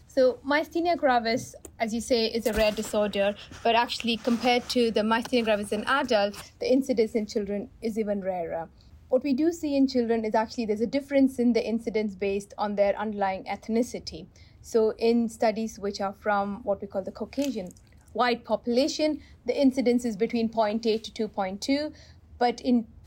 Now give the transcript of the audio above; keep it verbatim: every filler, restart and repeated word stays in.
So myasthenia gravis, as you say, is a rare disorder, but actually compared to the myasthenia gravis in adults, the incidence in children is even rarer. What we do see in children is actually there's a difference in the incidence based on their underlying ethnicity. So in studies which are from what we call the Caucasian white population, the incidence is between zero point eight to two point two, but in